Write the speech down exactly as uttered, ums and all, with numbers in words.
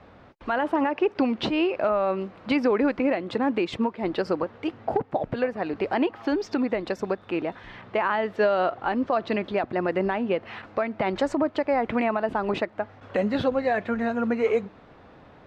मला सांगा की तुमची जी जोडी होती रंजना देशमुख यांच्यासोबत ती खूप पॉप्युलर झाली होती. अनेक फिल्म्स तुम्ही त्यांच्यासोबत केल्या. ते आज अनफॉर्च्युनेटली आपल्यामध्ये नाही आहेत, पण त्यांच्यासोबतच्या काही आठवणी आम्हाला सांगू शकता? त्यांच्यासोबतच्या आठवणी सांगणं म्हणजे एक